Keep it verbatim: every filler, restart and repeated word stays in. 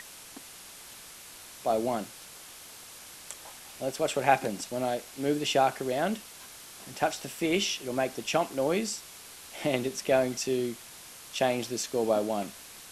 by one. Let's watch what happens. When I move the shark around and touch the fish, it'll make the chomp noise, and it's going to change the score by one.